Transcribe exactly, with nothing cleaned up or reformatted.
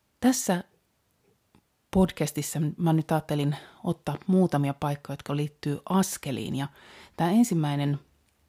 Tässä podcastissa mä nyt ajattelin ottaa muutamia paikkoja, jotka liittyy askeliin. Ja tämä ensimmäinen